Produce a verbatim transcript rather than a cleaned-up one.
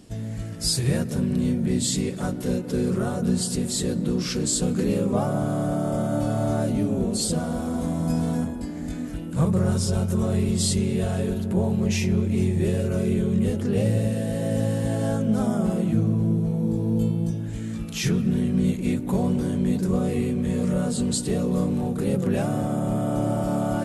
Светом небеси от этой радости все души согреваются. Образа Твои сияют помощью и верою нетленною. Чудными иконами Твоими разум с телом укрепляет.